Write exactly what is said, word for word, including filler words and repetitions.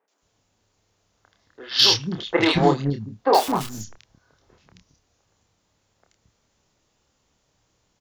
Жуткий переводчик Томас.